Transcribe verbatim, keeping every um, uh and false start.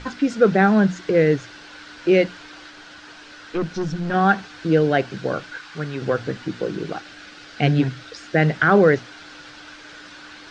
last piece of a balance is it it does not feel like work when you work with people you love and you spend hours